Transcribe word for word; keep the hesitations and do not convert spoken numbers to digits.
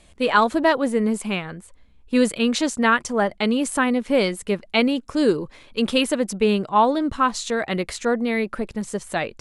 The alphabet was in his hands. He was anxious not to let any sign of his give any clue in case of its being all imposture and extraordinary quickness of sight.